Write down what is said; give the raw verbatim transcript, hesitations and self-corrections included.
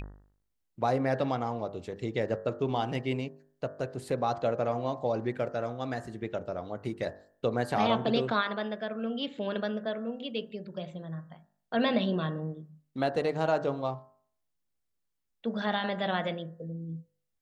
भाई मैं तो मनाऊंगा तुझे, ठीक है, जब तक तू मानेगी नहीं तब तक तुझसे बात करता रहूंगा, कॉल भी करता रहूंगा, मैसेज भी करता रहूंगा, ठीक है। तो मैं चाह मैं रहा हूँ कि अपने तू, कान बंद कर लूंगी, फोन बंद कर लूंगी, देखती हूँ तू कैसे मनाता है। और मैं नहीं मानूंगी। मैं तेरे घर आ जाऊंगा। तू घर आ, मैं दरवाजा नहीं खोलूंगी।